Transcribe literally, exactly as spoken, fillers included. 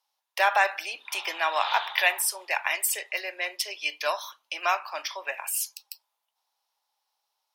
Dabei blieb die genaue Abgrenzung der Einzelelemente jedoch immer kontrovers.